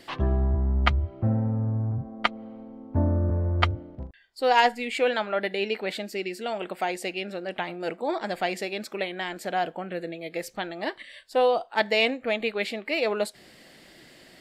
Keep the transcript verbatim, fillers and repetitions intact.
So as usual நம்மளோட daily question seriesல உங்களுக்கு five seconds வந்து டைம் இருக்கும். அந்த five seconds குள்ள என்ன ஆன்சரா இருக்கும்ன்றது நீங்க கெஸ் பண்ணுங்க. So at the end twenty question க்கு எவ்வளவு